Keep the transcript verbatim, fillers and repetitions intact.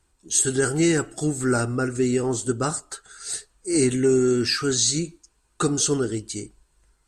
Ce dernier approuve la malveillance de Bart et le choisit comme son héritier.